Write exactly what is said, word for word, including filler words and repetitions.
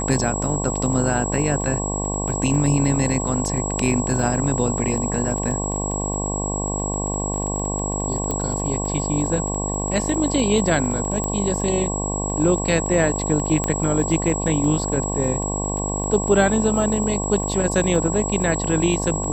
पे जाता हूँ तब तो मज़ा आता ही आता है, पर तीन महीने मेरे कॉन्सर्ट के इंतज़ार में बहुत बढ़िया निकल जाते हैं। ये तो काफ़ी अच्छी चीज़ है। ऐसे मुझे ये जानना था कि जैसे लोग कहते हैं आजकल की टेक्नोलॉजी का इतना यूज़ करते हैं, तो पुराने ज़माने में कुछ वैसा नहीं होता था कि नेचुरली सब